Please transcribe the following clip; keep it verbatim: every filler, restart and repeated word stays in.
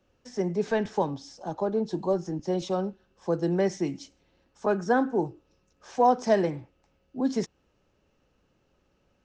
in different forms according to God's intention for the message. For example, foretelling, which is